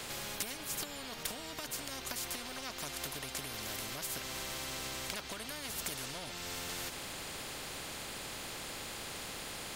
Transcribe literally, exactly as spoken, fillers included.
幻想の討伐の証というものが獲得できるようになります。これなんですけども、